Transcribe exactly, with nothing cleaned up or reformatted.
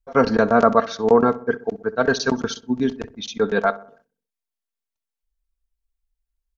traslladar a Barcelona per completar els seus estudis de fisioteràpia.